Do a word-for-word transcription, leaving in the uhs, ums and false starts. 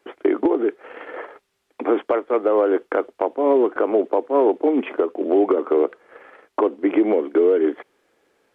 девяностые годы паспорта давали как попало, кому попало. Помните, как у Булгакова кот-бегемот говорит?